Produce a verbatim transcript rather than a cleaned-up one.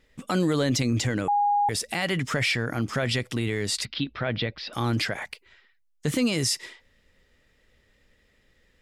unrelenting turnover added pressure on project leaders to keep projects on track. The thing is,